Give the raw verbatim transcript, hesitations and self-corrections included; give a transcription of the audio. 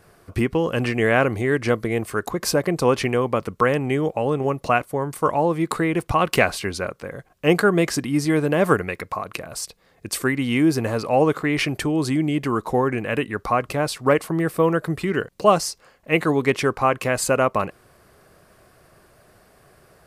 People, Engineer Adam here, jumping in for a quick second to let you know about the brand new all-in-one platform for all of you creative podcasters out there. Anchor makes it easier than ever to make a podcast. It's free to use and has all the creation tools you need to record and edit your podcast right from your phone or computer. Plus, Anchor will get your podcast set up on